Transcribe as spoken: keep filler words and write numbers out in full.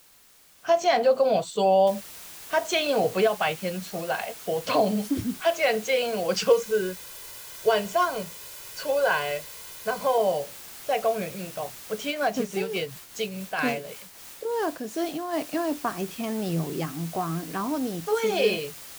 他竟然就跟我说，他建议我不要白天出来活动，他竟然建议我就是晚上出来，然后在公园运动。我听了其实有点惊呆了耶。对啊，可是因为因为白天你有阳光，然后你对